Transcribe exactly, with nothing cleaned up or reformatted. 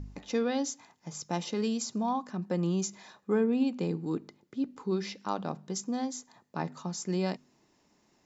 Manufacturers, especially small companies, worry they would be pushed out of business by costlier